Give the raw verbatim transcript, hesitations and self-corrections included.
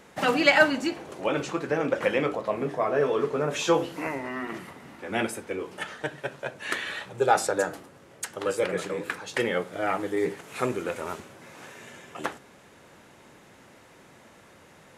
طويله قوي دي. وانا مش كنت دايما بكلمك واطمنكم عليا واقول لكم ان انا في الشغل؟ تمام يا ست لؤي. الحمد لله على السلامه. الله يسلمك يا شريف، وحشتني قوي. اعمل ايه؟ الحمد لله تمام.